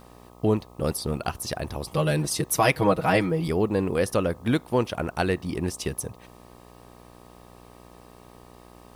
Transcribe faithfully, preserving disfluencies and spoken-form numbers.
und neunzehnhundertachtzig tausend Dollar investiert. zwei Komma drei Millionen U S-Dollar. Glückwunsch an alle, die investiert sind.